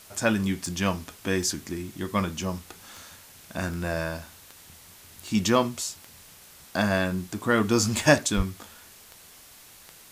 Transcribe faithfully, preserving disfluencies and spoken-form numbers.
telling you to jump, basically. You're going to jump. And uh, he jumps, and the crowd doesn't catch him.